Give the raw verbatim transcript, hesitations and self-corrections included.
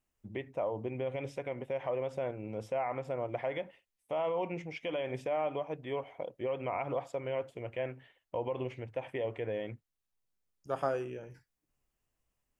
البيت او بين مكان السكن بتاعي حوالي مثلا ساعه مثلا ولا حاجه. فبقول مش مشكله يعني، ساعه الواحد يروح يقعد مع اهله احسن ما يقعد في مكان هو برضه مش مرتاح فيه او كده يعني. ده حقيقي يعني.